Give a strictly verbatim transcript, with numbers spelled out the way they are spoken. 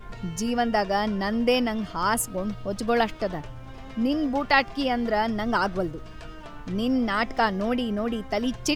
ಜೀವನ್ದಾಗ ನಂದೇ ನಂಗ್ ಹಾಸ್ಗೊಂಡ್ ಹೊಚ್ಗೊಳಷ್ಟದ. ನಿನ್ ಬೂಟಾಟ್ಕಿ ಅಂದ್ರ ನಂಗ್ ಆಗ್ವಲ್ದು. ನಿನ್ ನಾಟ್ಕಾ ನೋಡಿ ನೋಡಿ ತಲಿ ಚಿಟ್